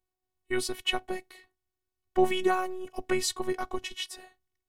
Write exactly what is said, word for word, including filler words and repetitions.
Josef Čapek. Povídání o pejskovi a kočičce.